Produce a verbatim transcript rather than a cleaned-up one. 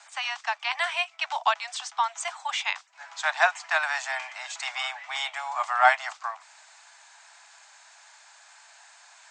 सैयद का कहना है कि वो ऑडियंस रिस्पॉन्स से खुश हैं। So at Health Television H T V we do a variety of programs.